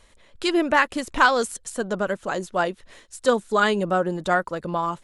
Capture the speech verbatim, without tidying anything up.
"Give him back his palace," said the butterfly's wife, still flying about in the dark like a moth.